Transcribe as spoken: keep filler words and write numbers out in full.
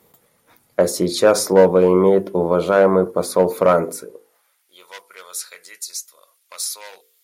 А сейчас слово имеет уважаемый посол Франции. Его Превосходительство посол